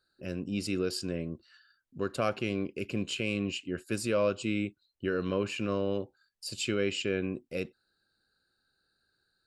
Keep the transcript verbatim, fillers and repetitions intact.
and easy listening, we're talking, it can change your physiology, your emotional situation. It